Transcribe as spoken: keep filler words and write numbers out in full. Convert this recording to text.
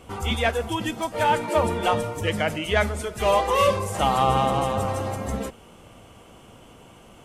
Il y a de tout, du Coca-Cola, des Cadillacs, c'est comme ça.